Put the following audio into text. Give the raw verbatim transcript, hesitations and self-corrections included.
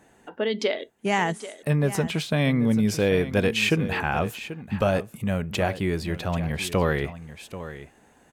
But it did. Yes. But it did. And it's yes. interesting and when it's you interesting say that it shouldn't have, it shouldn't have, but, you know, Jackie, but, as you're, know, telling, Jackie your story, you're telling your story,